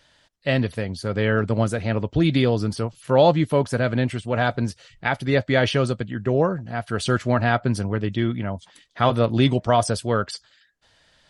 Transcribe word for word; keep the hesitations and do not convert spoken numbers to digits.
end of things. So they're the ones that handle the plea deals. And so for all of you folks that have an interest, what happens after the F B I shows up at your door, after a search warrant happens, and where they do, you know, how the legal process works,